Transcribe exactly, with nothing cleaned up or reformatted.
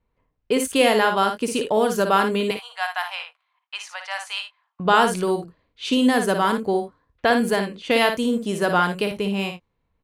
اس کے علاوہ کسی اور زبان میں نہیں گاتا ہے، اس وجہ سے بعض لوگ شینا زبان کو طنزاً شیاطین کی زبان کہتے ہیں۔